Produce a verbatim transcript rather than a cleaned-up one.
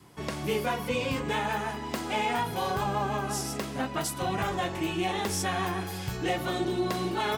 Viva a Vida é a voz da Pastoral da Criança, levando uma